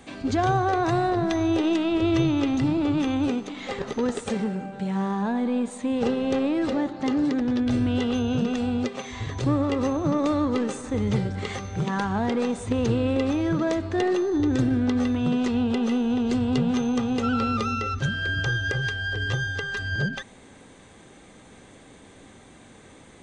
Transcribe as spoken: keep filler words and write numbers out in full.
जाए उस प्यारे से वतन में, ओ उस प्यारे से वतन में।